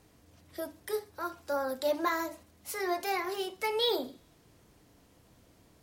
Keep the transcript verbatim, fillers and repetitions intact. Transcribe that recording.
服を届けます。すべての人に